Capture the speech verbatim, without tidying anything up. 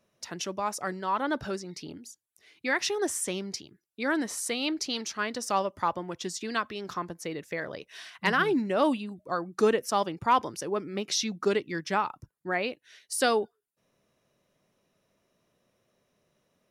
potential boss are not on opposing teams. You're actually on the same team. You're on the same team trying to solve a problem, which is you not being compensated fairly. And mm-hmm. I know you are good at solving problems. It what makes you good at your job, right? So